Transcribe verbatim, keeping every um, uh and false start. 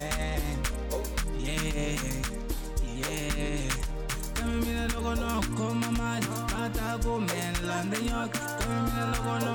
yeah, yeah. Camina loco no como mal, mata con men la de york. Camina loco no